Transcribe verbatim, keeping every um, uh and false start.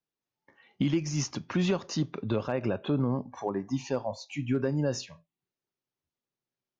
Il existe plusieurs types de règles à tenons pour les différents studios d'animation.